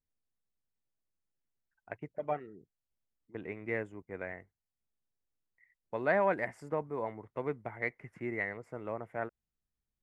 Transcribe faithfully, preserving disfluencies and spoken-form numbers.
اكيد طبعا. بالانجاز وكده يعني. والله هو الاحساس ده بيبقى مرتبط بحاجات كتير، يعني مثلا لو انا فعلا